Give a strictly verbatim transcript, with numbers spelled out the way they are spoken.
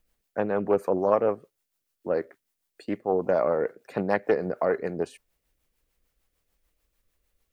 And then with a lot of, like, people that are connected in the art indus